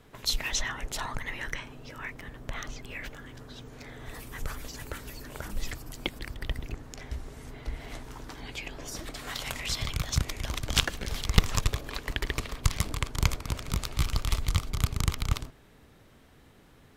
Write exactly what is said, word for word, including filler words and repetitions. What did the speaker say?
Don't stress out, it's all gonna be okay. You are gonna pass your finals. I promise, I promise, I promise. I want you to listen to my fingers hitting this notebook.